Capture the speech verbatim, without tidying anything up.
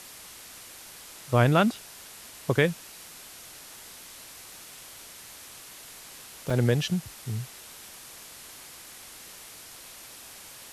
Rheinland? Okay. Deine Menschen? Hm.